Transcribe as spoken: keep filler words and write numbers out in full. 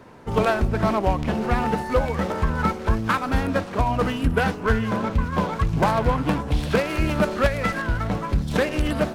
The land's gonna walking round the floor. I'm a man that's gonna be that brave. Why won't you say the prayer? Say the